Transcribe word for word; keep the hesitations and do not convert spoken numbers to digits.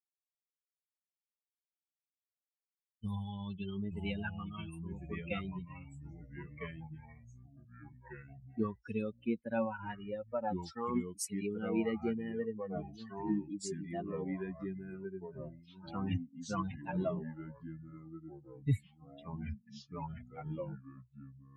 No, yo no metería las manos al fuego por Kenji. Yo creo que trabajaría para Trump y sería una vida llena de adrenalina y, y de vida loca. Trump está loco.